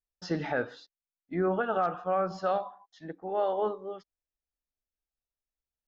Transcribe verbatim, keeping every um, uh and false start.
si lḥebs, yuɣal ɣer Fransa s lekwaɣeḍ